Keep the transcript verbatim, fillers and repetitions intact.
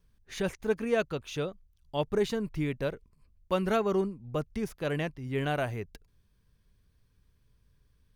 शस्त्रक्रिया कक्ष, operation theatre पंधरा वरून बत्तीस करण्यात येणार आहेत.